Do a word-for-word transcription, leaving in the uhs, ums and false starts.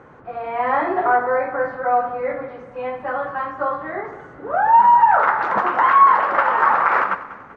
And our very first row here, would you stand, Cello Time Soldiers? Woo!